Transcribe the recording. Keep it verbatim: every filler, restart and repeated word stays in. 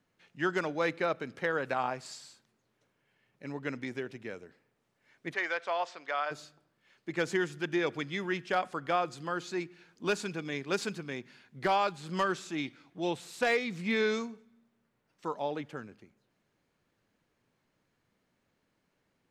You're going to wake up in paradise, and we're going to be there together. Let me tell you, that's awesome, guys. Because here's the deal. When you reach out for God's mercy, listen to me, listen to me. God's mercy will save you for all eternity.